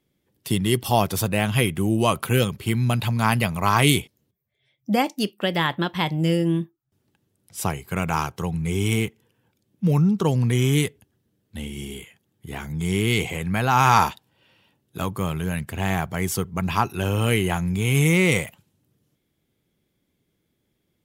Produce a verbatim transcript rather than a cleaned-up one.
ทีนี้พ่อจะแสดงให้ดูว่าเครื่องพิมพ์มันทำงานอย่างไรแดดหยิบกระดาษมาแผ่นหนึ่งใส่กระดาษตรงนี้หมุนตรงนี้นี่อย่างนี้เห็นไหมล่ะแล้วก็เลื่อนแคร่ไปสุดบรรทัดเลยอย่างนี้